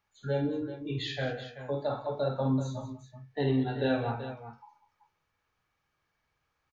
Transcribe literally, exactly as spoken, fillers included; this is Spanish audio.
Fleming y Sher, J J Thomson en Inglaterra.